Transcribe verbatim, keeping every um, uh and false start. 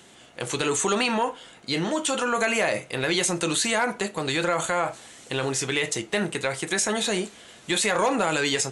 En Futaleufú fue lo mismo, y en muchas otras localidades. En la Villa Santa Lucía antes, cuando yo trabajaba en la municipalidad de Chaitén, que trabajé tres años ahí, yo hacía rondas a la Villa Santa